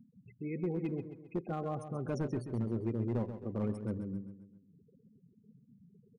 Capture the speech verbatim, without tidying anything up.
Ještě jednu hodinu čeká vás na gazetistu nebo Hero Hero. Dobrali jsme v ní.